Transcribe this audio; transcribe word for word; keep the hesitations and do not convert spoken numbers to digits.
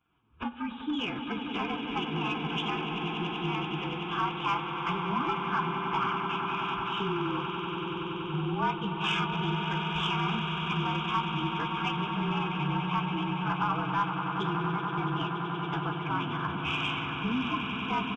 For here, for startup segment, for startup segment characters podcast, I want to come back to what is happening for parents and what is happening for pregnant women and what's happening for all of us in the midst of what's going on. We have studied